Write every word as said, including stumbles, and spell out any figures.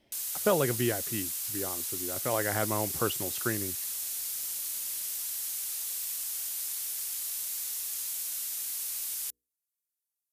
I felt like a V I P, to be honest with you. I felt like I had my own personal screening.